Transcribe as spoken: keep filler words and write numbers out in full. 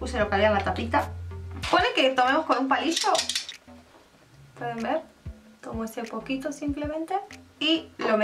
Puse lo que había en la tapita. Pone que tomemos con un palillo. Pueden ver. Tomo ese poquito simplemente. Y lo